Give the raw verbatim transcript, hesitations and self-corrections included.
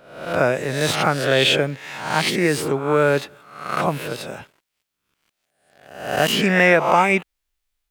uh, in this translation actually is the word comforter. That he may abide